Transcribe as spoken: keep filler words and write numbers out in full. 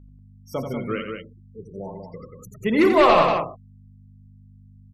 something to drink. It's a long story. Can you, uh,